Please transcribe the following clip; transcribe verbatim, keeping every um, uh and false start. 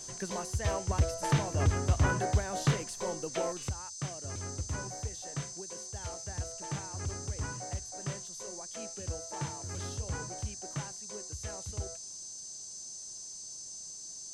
Cause my sound likes to smother. The underground shakes from the words I utter. The proficient with a style that's compiled the rate exponential, so I keep it on file for sure. We keep it classy with the sound so